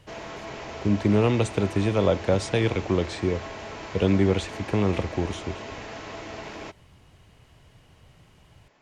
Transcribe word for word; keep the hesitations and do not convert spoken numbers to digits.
Continuen amb l'estratègia de la caça i recol·lecció, però en diversifiquen els recursos.